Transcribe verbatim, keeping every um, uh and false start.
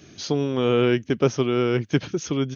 Son, euh, que t'es pas sur le, que t'es pas sur le